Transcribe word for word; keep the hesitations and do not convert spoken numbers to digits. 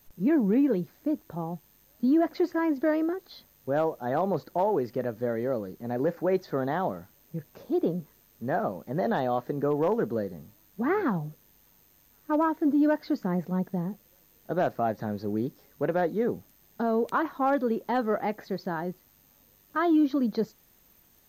You're really fit, Paul. Do you exercise very much? Well, I almost always get up very early, and I lift weights for an hour. You're kidding. No, and then I often go rollerblading. Wow. How often do you exercise like that? About five times a week. What about you? Oh, I hardly ever exercise. I usually just